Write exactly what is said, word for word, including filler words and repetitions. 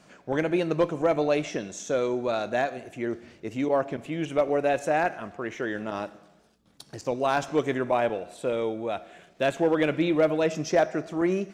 We're going to be in the book of Revelation, so uh, that if you if you are confused about where that's at, I'm pretty sure you're not. It's the last book of your Bible, so uh, that's where we're going to be, Revelation chapter three.